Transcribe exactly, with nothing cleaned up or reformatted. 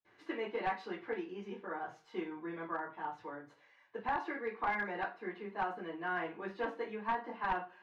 To make it actually pretty easy for us to remember our passwords. The password requirement up through two thousand nine was just that you had to have